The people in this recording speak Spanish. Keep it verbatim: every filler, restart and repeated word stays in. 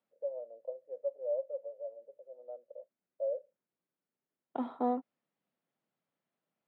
como en un concierto privado, pero pues realmente estás en un antro, ¿sabes? Ajá.